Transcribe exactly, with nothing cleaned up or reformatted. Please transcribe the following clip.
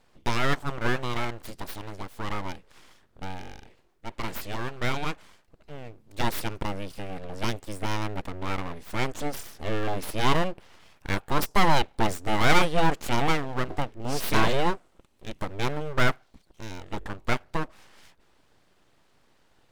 y ya de fondo eran situaciones de fuera de, de, de presión, vaya. Yo siempre dije que los Yankees deben de cambiar a Gary Sánchez, lo hicieron a costa de, pues, de ver a George Allen, un golpe muy sólido y también un bat eh, de contacto